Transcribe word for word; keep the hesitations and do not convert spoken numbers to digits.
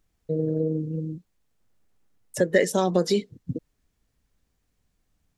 أمم، تصدقي صعبة دي.